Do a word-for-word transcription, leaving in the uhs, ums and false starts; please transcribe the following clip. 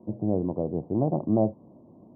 στη Νέα Δημοκρατία σήμερα με